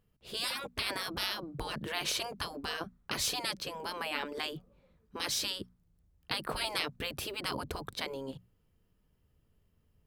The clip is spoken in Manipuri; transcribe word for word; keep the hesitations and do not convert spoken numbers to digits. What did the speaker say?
ꯍꯤꯌꯥꯡ ꯇꯥꯟꯅꯕ, ꯕꯣꯠ ꯔꯦꯁꯤꯡ ꯇꯧꯕ ꯑꯁꯤꯅꯆꯤꯡꯕ ꯃꯌꯥꯝ ꯂꯩ꯫ ꯃꯁꯤ ꯑꯩꯈꯣꯏꯅ ꯄ꯭ꯔꯤꯊꯤꯕꯤꯗ ꯎꯠꯊꯣꯛꯆꯅꯤꯡꯏ꯫